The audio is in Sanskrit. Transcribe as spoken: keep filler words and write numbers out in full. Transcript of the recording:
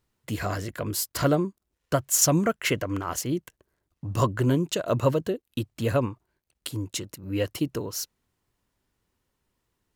ऐतिहासिकं स्थलं तत् संरक्षितं नासीत्, भग्नं च अभवत् इत्यहं किञ्चित् व्यथितोऽस्मि।